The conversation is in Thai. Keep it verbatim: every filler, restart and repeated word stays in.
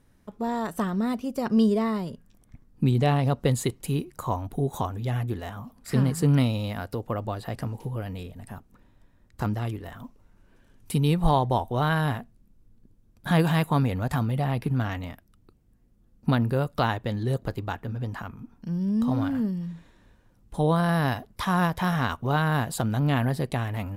ว่าสามารถที่จะมีได้มีได้ครับเป็นสิทธิของผู้ขออนุญาตอยู่แล้วซึ่งในซึ่งในตัวพรบใช้คำว่าคู่กรณีนะครับทำได้อยู่แล้วทีนี้พอบอกว่าให้ให้ความเห็นว่าทำไม่ได้ขึ้นมาเนี่ยมันก็กลายเป็นเลือกปฏิบัติโดยไม่เป็นธรรมเข้ามาเพราะว่าถ้าถ้าหากว่าสำนักงานราชการแห่ง